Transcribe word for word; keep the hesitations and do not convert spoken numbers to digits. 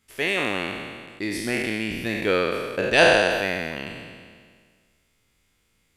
family is making me think of a devil family.